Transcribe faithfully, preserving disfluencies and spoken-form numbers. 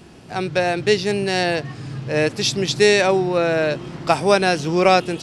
ام بيجن تشتمشتي او قحوانا زهورات